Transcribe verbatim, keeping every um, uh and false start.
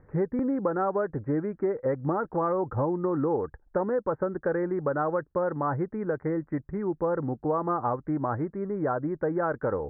ખેતીની બનાવટ જેવી કે એગમાર્કવાળો ઘઉંનો લોટ તમે પસંદ કરેલી બનાવટ પર માહિતી લખેલ ચિઠ્ઠી ઉપર મૂકવામાં આવતી માહિતીની યાદી તૈયાર કરો.